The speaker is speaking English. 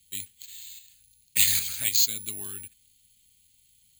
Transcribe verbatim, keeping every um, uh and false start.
And I said the word